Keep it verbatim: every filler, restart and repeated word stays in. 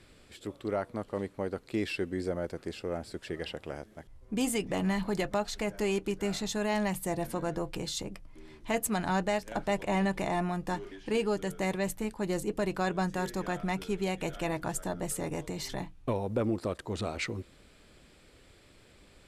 struktúráknak, amik majd a későbbi üzemeltetés során szükségesek lehetnek. Bízik benne, hogy a Paks kettő építése során lesz erre fogadókészség. Hetzmann Albert, a pé e ká elnöke elmondta, régóta tervezték, hogy az ipari karbantartókat meghívják egy kerekasztal beszélgetésre. A bemutatkozáson